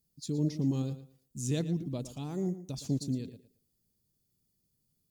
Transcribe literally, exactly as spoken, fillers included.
schon mal sehr gut übertragen. Das funktioniert.